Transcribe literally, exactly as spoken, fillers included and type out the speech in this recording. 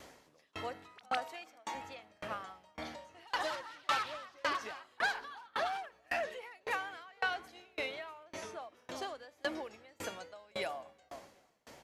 我呃追求是健康，健康，然后又要均匀，又要瘦，所以我的食谱里面什么都有。